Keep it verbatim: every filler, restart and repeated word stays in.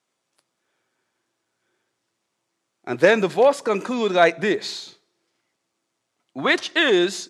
And then the verse concludes like this. Which is